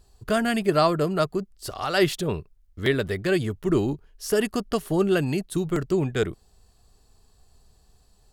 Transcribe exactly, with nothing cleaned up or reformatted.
దుకాణానికి రావడం నాకు చాలా ఇష్టం. వీళ్ళ దగ్గర ఎప్పుడూ సరికొత్త ఫోన్లన్నీ చూపెడుతూ ఉంటారు.